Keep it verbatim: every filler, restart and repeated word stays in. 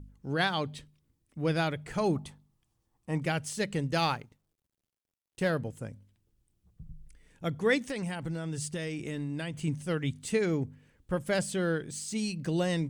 route without a coat and got sick and died. Terrible thing. A great thing happened on this day in nineteen thirty-two. Professor C. Glenn